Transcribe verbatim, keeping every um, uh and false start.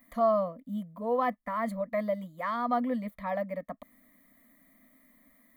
ಥೋ, ಈ ಗೋವಾ ತಾಜ್ ಹೋಟೆಲಲ್ಲಿ ಯಾವಾಗ್ಲೂ ಲಿಫ್ಟ್ ಹಾಳಾಗಿರತ್ತಪ್ಪ.